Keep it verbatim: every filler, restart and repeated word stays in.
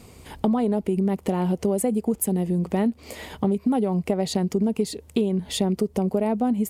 A mai napig megtalálható az egyik utcanevünkben, amit nagyon kevesen tudnak, és én sem tudtam korábban, hisz